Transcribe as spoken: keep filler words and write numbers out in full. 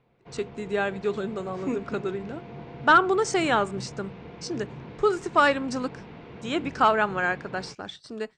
çektiği diğer videolarından anladığım kadarıyla. Ben buna şey yazmıştım. Şimdi pozitif ayrımcılık diye bir kavram var arkadaşlar. Şimdi